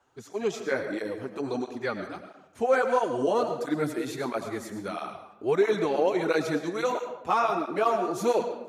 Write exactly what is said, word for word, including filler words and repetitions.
소녀시대 예, 활동 너무 기대합니다. Forever One 들으면서 이 시간 마치겠습니다. 월요일도 열한 시에 누구요? 박명수.